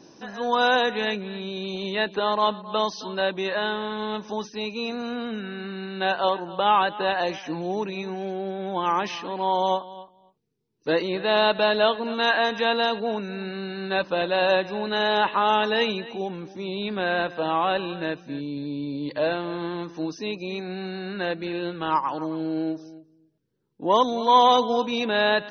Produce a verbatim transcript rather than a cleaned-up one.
أزواجا يتربصن بأنفسهن أربعة أشهر وعشرا فإذا بلغن أجلهن فلا جناح عليكم فيما فعلن في أنفسهن بالمعروف والله بما